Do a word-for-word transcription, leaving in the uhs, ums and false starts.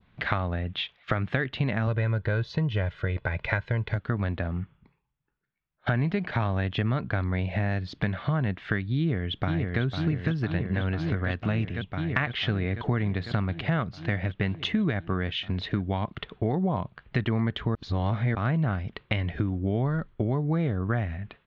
College, from thirteen Alabama Ghosts and Jeffrey by Catherine Tucker Wyndham. Huntington College in Montgomery has been haunted for years by years, a ghostly by visitant years, known as the Red Lady. Years, Actually, according to some accounts, there have been two apparitions who walked or walk the dormitories all here by night and who wore or wear red.